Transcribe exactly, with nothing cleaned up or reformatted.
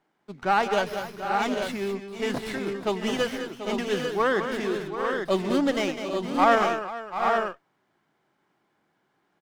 to guide us into his truth, to lead us into his word, to illuminate our, our